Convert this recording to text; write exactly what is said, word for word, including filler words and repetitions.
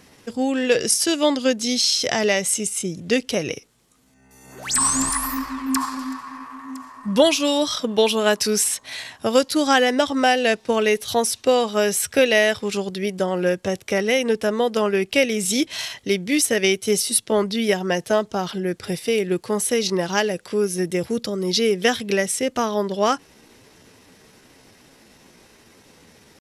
Roule ce vendredi à la C C I de Calais. Bonjour, bonjour à tous. Retour à la normale pour les transports scolaires aujourd'hui dans le Pas-de-Calais et notamment dans le Calaisis. Les bus avaient été suspendus hier matin par le préfet et le conseil général à cause des routes enneigées et verglacées par endroits.